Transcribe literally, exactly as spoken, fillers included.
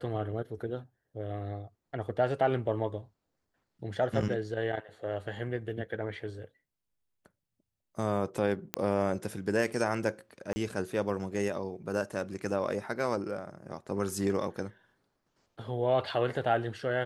معلومات وكده. فأنا كنت عايز أتعلم برمجة ومش عارف أبدأ مم. إزاي يعني، ففهمني الدنيا كده ماشية إزاي. آه طيب، آه انت في البداية كده عندك اي خلفية برمجية او بدأت قبل كده او اي حاجة، ولا يعتبر زيرو او كده؟ هو حاولت أتعلم شوية